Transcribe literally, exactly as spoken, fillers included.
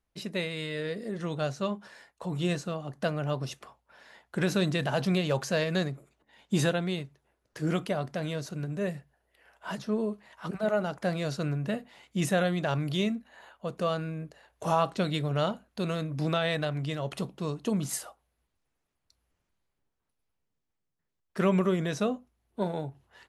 시대로 가서 거기에서 악당을 하고 싶어. 그래서 이제 나중에 역사에는 이 사람이 더럽게 악당이었었는데 아주 악랄한 악당이었었는데 이 사람이 남긴 어떠한 과학적이거나 또는 문화에 남긴 업적도 좀 있어. 그러므로 인해서 어, 어.